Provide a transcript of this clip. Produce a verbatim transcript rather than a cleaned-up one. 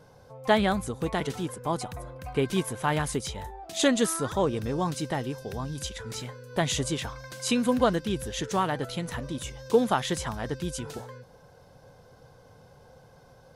丹阳子会带着弟子包饺子，给弟子发压岁钱，甚至死后也没忘记带李火旺一起成仙。但实际上，清风观的弟子是抓来的天残地缺，功法是抢来的低级货。